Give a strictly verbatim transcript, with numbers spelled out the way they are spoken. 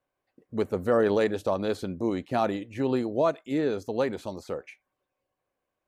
with the very latest on this in Bowie County. Julie, what is the latest on the search?